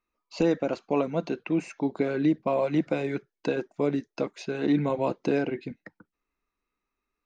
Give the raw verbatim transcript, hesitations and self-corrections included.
Seepärast pole mõtet uskuge liba libejutte, et valitakse ilmavaate järgi.